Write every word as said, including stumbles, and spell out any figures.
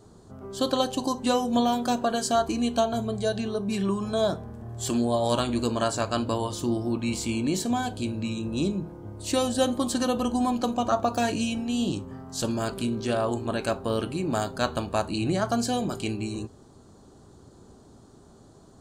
Setelah cukup jauh melangkah pada saat ini tanah menjadi lebih lunak. Semua orang juga merasakan bahwa suhu di sini semakin dingin. Xiaozan pun segera bergumam, tempat apakah ini? Semakin jauh mereka pergi, maka tempat ini akan semakin dingin.